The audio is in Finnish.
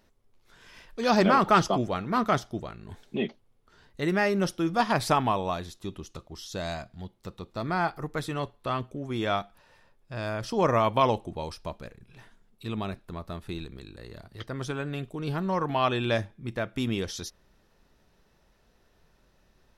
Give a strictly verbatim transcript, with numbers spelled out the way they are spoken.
Joo, hei, mä oon kans kuvannut. Mä oon kans kuvannut. Niin. Eli mä innostuin vähän samanlaisesta jutusta kuin sä, mutta tota, mä rupesin ottaa kuvia ää, suoraan valokuvauspaperille, ilman että mä otan filmille. Ja, ja tämmöiselle niin kuin ihan normaalille, mitä pimiössä